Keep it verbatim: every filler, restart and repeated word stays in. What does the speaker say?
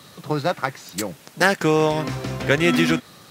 Autres attractions. D'accord. Gagner des jeux.